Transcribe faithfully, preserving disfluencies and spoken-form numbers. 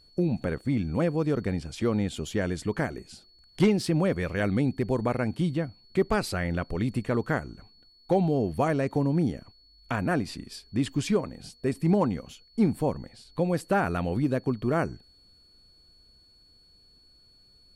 un perfil nuevo de organizaciones sociales locales. ¿Quién se mueve realmente por Barranquilla? ¿Qué pasa en la política local? ¿Cómo va la economía? Análisis, discusiones, testimonios, informes. ¿Cómo está la movida cultural?